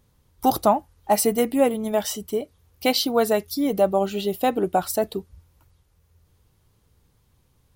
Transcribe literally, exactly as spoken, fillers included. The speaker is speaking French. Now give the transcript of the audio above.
Pourtant, à ses débuts à l'université, Kashiwazaki est d'abord jugé faible par Satō.